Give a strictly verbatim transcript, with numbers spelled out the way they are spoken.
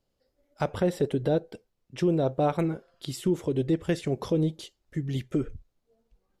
Après cette date, Djuna Barnes, qui souffre de dépression chronique, publie peu.